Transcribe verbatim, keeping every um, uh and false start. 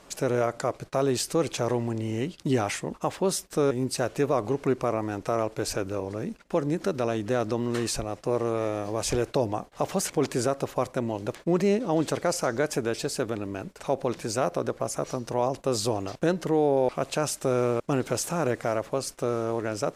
Cunoașterea capitalei istorice a României, Iașu, a fost inițiativa grupului parlamentar al P S D-ului, pornită de la ideea domnului senator Vasile Toma. A fost politizată foarte mult. Unii au încercat să agațe de acest eveniment, au politizat, au deplasat într-o altă zonă. Pentru această manifestare care a fost organizată